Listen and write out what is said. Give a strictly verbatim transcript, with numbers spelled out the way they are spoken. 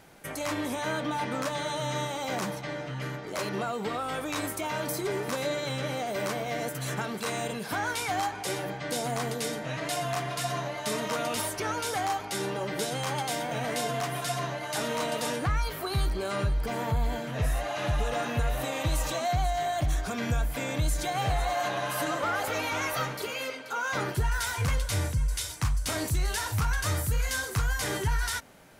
Didn't hold my breath, laid my worries down to rest. I'm getting higher every day, I'm growing stronger in the rest. I'm living life with no regrets, but I'm not finished yet, I'm not finished yet. So watch me as I keep on climbing until I find